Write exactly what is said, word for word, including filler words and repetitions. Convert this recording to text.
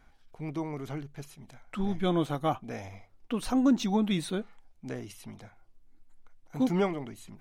공동으로 설립했습니다. 두 네. 변호사가? 네. 또 상근 직원도 있어요? 네, 있습니다. 한 두 명 정도 있습니다.